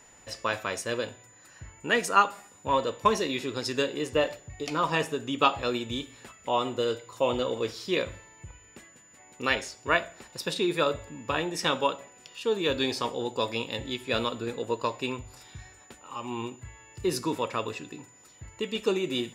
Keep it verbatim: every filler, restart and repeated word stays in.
S five five seven. Next up, one of the points that you should consider is that it now has the debug L E D on the corner over here. Nice, right? Especially if you're buying this kind of board, surely you're doing some overclocking, and if you're not doing overclocking, um, it's good for troubleshooting. Typically, the